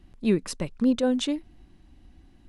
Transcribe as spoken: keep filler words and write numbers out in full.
You expect me, don't you?